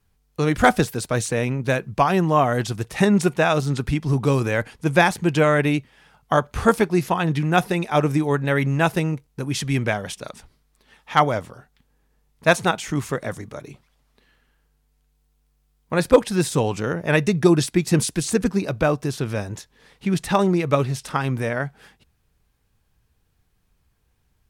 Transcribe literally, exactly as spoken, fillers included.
Let me preface this by saying that by and large, of the tens of thousands of people who go there, the vast majority are perfectly fine and do nothing out of the ordinary, nothing that we should be embarrassed of. However, that's not true for everybody. When I spoke to this soldier, and I did go to speak to him specifically about this event, he was telling me about his time there.